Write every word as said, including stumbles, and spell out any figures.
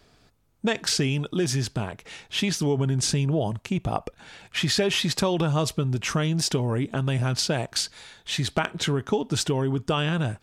Next scene, Liz is back. She's the woman in scene one. Keep up. She says she's told her husband the train story and they had sex. She's back to record the story with Diana.